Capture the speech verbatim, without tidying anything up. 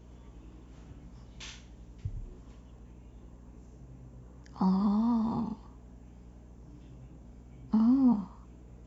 哦哦